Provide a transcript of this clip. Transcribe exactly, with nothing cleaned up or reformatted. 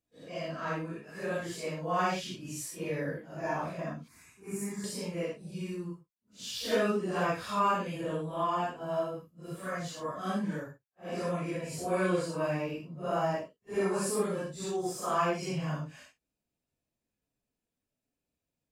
and I would, could understand why she'd be scared about him. It's interesting that you showed the dichotomy that a lot of the French were under. I don't want to give any spoilers away, but there was sort of a dual side to him.